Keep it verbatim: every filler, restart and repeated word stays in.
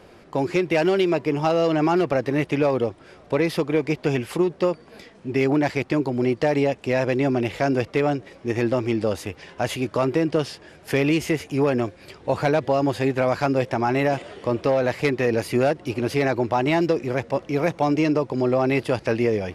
con gente anónima que nos ha dado una mano para tener este logro. Por eso creo que esto es el fruto de una gestión comunitaria que ha venido manejando Esteban desde el dos mil doce. Así que contentos, felices y bueno, ojalá podamos seguir trabajando de esta manera con toda la gente de la ciudad y que nos sigan acompañando y, resp- y respondiendo como lo han hecho hasta el día de hoy.